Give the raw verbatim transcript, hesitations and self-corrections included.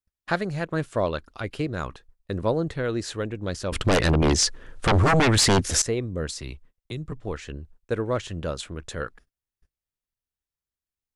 Having had my frolic, I came out, and voluntarily surrendered myself to my enemies, from whom I received the same mercy, in proportion, that a Russian does from a Turk.